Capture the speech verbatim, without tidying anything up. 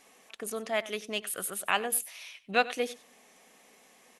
gesundheitlich nix. Es ist alles wirklich